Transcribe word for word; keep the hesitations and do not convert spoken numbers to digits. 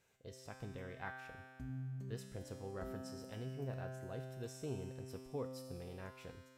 is secondary action. This principle references anything that adds life to the scene and supports the main action.